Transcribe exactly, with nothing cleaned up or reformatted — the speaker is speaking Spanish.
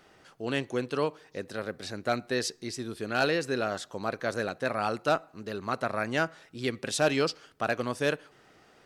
Un encuentro entre representantes institucionales de las comarcas de la Terra Alta, del Matarraña y empresarios para conocer